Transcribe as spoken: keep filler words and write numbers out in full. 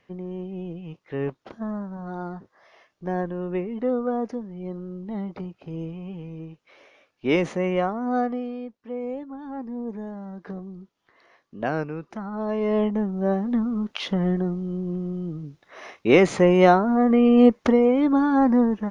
నీ కృప నన్ను విడువదు ఎన్నటికీ, యేసయ్యా నీ ప్రేమానురాగం నన్ను తాయడు అనుక్షణం, యేసయ్యా నీ ప్రేమానురాగం